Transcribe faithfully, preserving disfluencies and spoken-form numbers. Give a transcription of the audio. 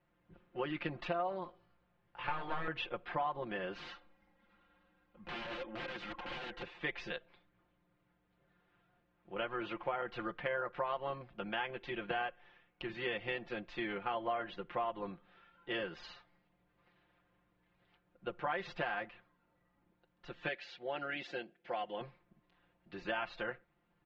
Well, you can tell how large a problem is by what is required to fix it. Whatever is required to repair a problem, the magnitude of that gives you a hint into how large the problem is. The price tag to fix one recent problem, disaster,